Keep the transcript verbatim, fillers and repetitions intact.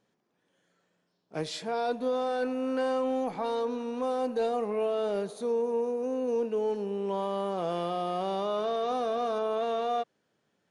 أشهد أن محمدًا رسول الله